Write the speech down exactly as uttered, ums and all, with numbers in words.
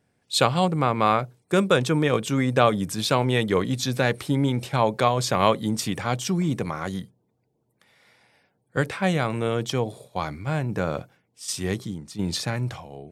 小浩的妈妈根本就没有注意到椅子上面有一只在拼命跳高，想要引起他注意的蚂蚁。而太阳呢，就缓慢的斜影进山头，